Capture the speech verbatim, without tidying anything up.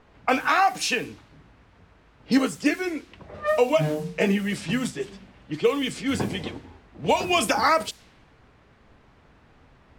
an option. He was given a what, and he refused it. You can only refuse if you give. What was the option?